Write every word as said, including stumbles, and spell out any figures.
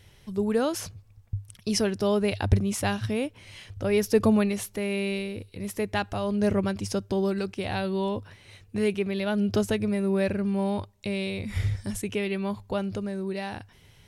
duros y sobre todo de aprendizaje. Todavía estoy como en este en esta etapa donde romantizo todo lo que hago, desde que me levanto hasta que me duermo, eh, así que veremos cuánto me dura